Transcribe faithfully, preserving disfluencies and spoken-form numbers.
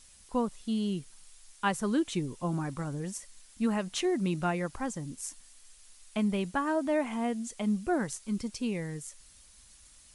Quoth he, I salute you, O my brothers. You have cheered me by your presence. And they bowed their heads and burst into tears.